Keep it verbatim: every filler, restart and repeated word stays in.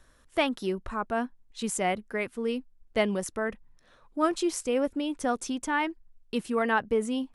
"Thank you, Papa," she said gratefully, then whispered, "Won't you stay with me till tea time, if you are not busy?"